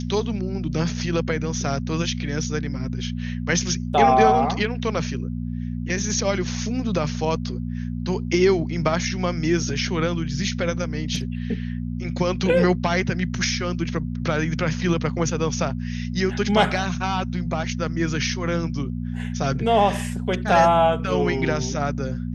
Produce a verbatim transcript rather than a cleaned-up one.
todo mundo na fila pra ir dançar, todas as crianças animadas. Mas tipo assim, tá. eu, não, eu, não, eu não tô na fila. E aí você olha o fundo da foto, tô eu embaixo de uma mesa, chorando desesperadamente, enquanto meu pai tá me puxando pra, pra ir pra fila pra começar a dançar. E eu tô, tipo, Mas... agarrado embaixo da mesa, chorando, sabe? Nossa, coitado. Cara, é tão engraçada.